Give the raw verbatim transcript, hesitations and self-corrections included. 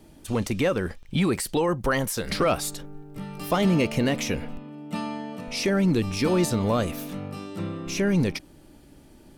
When together, you explore Branson. Trust, finding a connection, sharing the joys in life, sharing the